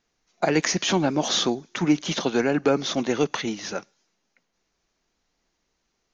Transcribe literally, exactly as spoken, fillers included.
À l'exception d'un morceau, tous les titres de l'album sont des reprises.